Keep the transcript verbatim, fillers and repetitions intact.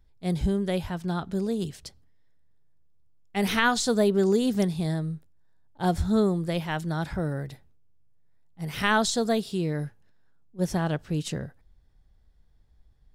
in whom they have not believed? And how shall they believe in him of whom they have not heard? And how shall they hear without a preacher?